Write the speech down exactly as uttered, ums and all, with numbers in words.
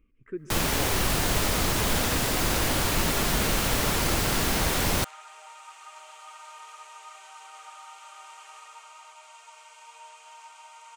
He couldn't see.